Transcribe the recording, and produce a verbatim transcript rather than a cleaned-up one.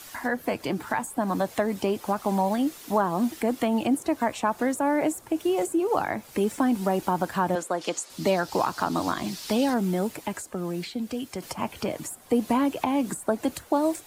perfect impress them on the third date guacamole? Well, good thing Instacart shoppers are as picky as you are. They find ripe avocados like it's their guac on the line. They are milk expiration date detectives. They bag eggs like the twelve